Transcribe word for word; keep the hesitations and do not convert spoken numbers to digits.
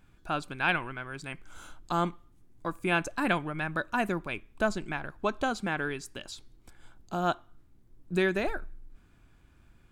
husband, I don't remember his name, um, or fiance, I don't remember. Either way, doesn't matter. What does matter is this. Uh, they're there.